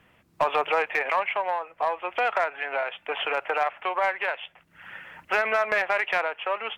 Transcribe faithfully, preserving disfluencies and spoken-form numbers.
آزادراه تهران شمال و آزادراه قزوین رشت به صورت رفت و برگشت. ضمناً محور کرج‌چالوس